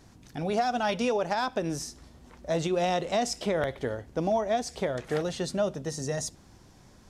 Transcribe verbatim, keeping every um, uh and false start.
And we have an idea what happens as you add S character. The more S character, let's just note that this is S